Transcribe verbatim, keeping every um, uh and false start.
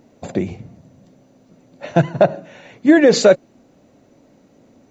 You're just such